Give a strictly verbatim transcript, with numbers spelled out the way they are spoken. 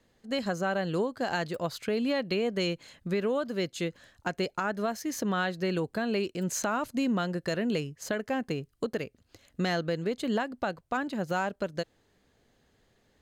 ਦੇ ਹਜ਼ਾਰਾਂ ਲੋਕ ਅੱਜ ਆਸਟ੍ਰੇਲੀਆ ਡੇ ਦੇ ਵਿਰੋਧ ਵਿੱਚ ਅਤੇ ਆਦਿਵਾਸੀ ਸਮਾਜ ਦੇ ਲੋਕਾਂ ਲਈ ਇਨਸਾਫ ਦੀ ਮੰਗ ਕਰਨ ਲਈ ਸੜਕਾਂ 'ਤੇ ਉਤਰੇ। ਮੈਲਬਨ ਵਿੱਚ ਲਗਭਗ ਪੰਜ ਹਜ਼ਾਰ ਪ੍ਰਦਰਸ਼ਨ